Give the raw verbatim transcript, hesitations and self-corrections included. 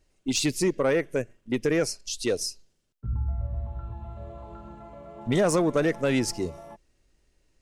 и чтецы проекта Литрес Чтец. Меня зовут Олег Новицкий.